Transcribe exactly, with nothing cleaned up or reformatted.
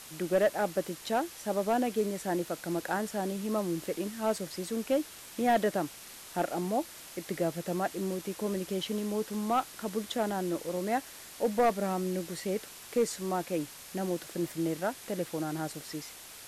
Dugara dhaabbatichaa sababa nageenya isaaniif akka maqaan isaanii himamuun fedhin haasofsiisuun kee ni yaadatama. Har'a immoo itti gaafatamaa dhimmoota kominikeeshinii mootummaa kabulchaa naannoo Oromiyaa obbo Abrahaam Nuguseetu keessummaa keenya namoota Finfinneerraa telefoonaan haasofsiise.